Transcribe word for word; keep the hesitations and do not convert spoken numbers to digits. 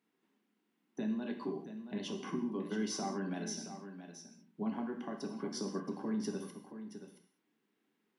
Then let it cool, and it shall prove a very sovereign medicine. one hundred parts of quicksilver according to the according to the